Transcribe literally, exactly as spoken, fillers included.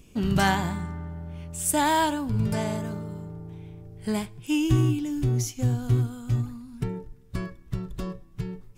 Un baciar un vero la ilusión